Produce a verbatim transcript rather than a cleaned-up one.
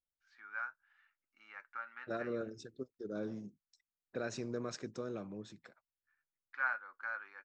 ciudad y actualmente Claro, hay la un, herencia cultural trasciende más que todo en la música. claro, claro, y